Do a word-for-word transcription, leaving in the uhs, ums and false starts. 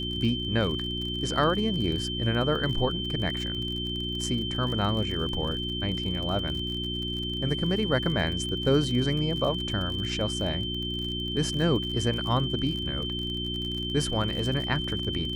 beat note is already in use in another important connection, see Terminology Report nineteen eleven, and the committee recommends that those using the above terms shall say, "This note is an on-the-beat note. This one is an after-the-beat